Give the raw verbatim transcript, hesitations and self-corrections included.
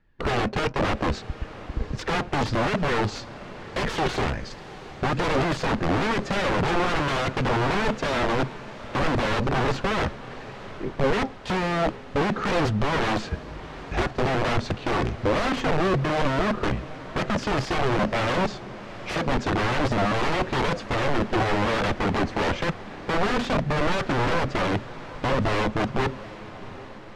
protect office. It's got these liberals exercised. We're going to do something militarily. They want America to militarily be involved in this war. What do Ukraine's borders have to do with our security? Why should we be in Ukraine? I can see sending arms, shipments of arms, and money. Okay, that's fine if we're in war effort against Russia. But why should the American military be involved with what